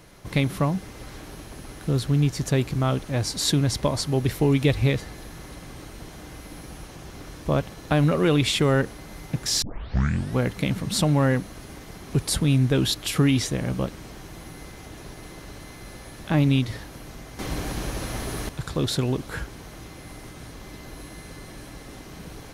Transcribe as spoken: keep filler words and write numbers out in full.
came from, because we need to take him out as soon as possible before we get hit. But I'm not really sure exactly where it came from. Somewhere between those trees there, but I need a closer look.